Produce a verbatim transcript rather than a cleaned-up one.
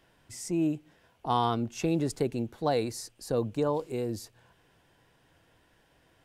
You see um, changes taking place. So Gil is